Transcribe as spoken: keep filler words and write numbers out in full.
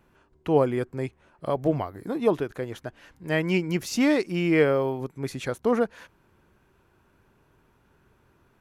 туалетной бумагой. Ну, делают это, конечно, не, не все, и вот мы сейчас тоже